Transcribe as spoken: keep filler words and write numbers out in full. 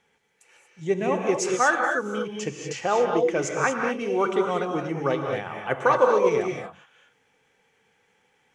You know, it's hard for me to tell because I may be working on it with you right now. I probably am.